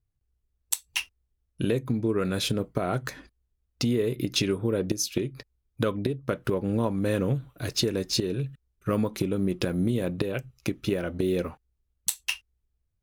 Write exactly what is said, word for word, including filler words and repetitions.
Lake Mburo National Park tye i Chirahura District, dok dit pa twok ngom meno acel acel romo kilomita mia adek ki pyera abiro.